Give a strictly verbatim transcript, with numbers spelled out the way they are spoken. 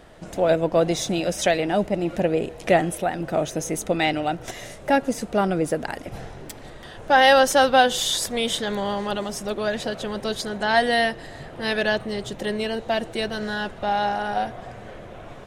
Tvoj ovogodišnji Australian Open i prvi Grand Slam, kao što si spomenula. Kakvi su planovi za dalje? Pa evo sad baš smišljamo, moramo se dogovoriti šta ćemo točno dalje. Najvjerojatnije ću trenirati par tjedana, pa